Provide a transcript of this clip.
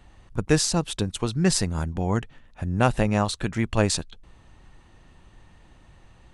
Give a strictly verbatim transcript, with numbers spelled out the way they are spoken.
but this substance was missing on board, and nothing else could replace it.